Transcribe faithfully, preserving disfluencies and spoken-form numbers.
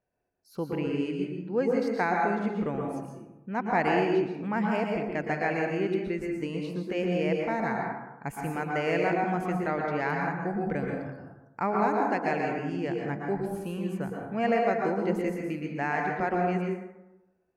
Sobre ele, duas estátuas de bronze. Na parede, uma réplica da galeria de presidente do T R E Pará. Acima dela, uma central de ar na cor branca. Ao lado da galeria, na cor cinza, um elevador de acessibilidade para o mesmo